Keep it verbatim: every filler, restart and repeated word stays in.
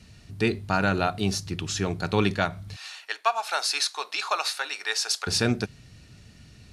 para la institución católica. El Papa Francisco dijo a los feligreses presentes